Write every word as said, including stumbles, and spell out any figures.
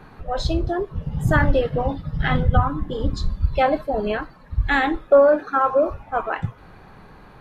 Washington, San Diego, and Long Beach, California, and Pearl Harbor, Hawaii.